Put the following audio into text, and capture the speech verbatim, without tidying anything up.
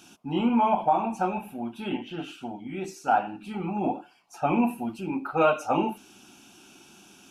柠檬黄层腐菌是属于伞菌目层腐菌科层